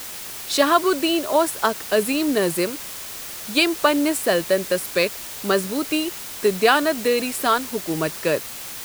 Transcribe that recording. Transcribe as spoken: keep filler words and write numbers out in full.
شہاب الدین اوس اکھ عظیٖم نٲظِم ییٚمۍ پننِس سلطنتس پٮ۪ٹھ مضبوٗطی تہٕ دیانت دٲری سان حکوٗمت کٔر۔